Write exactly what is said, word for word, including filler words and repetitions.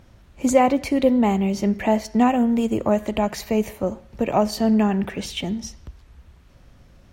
His attitude and manners impressed not only the Orthodox faithful, but also non-Christians.